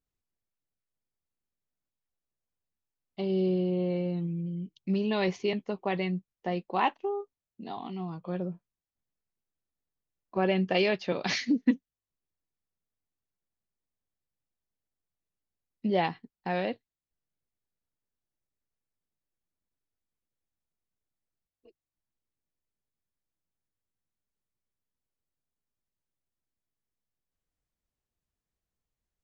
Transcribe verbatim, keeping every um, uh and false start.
Eh, mil novecientos cuarenta y cuatro. No, no me acuerdo. Cuarenta y ocho. Ya, a ver.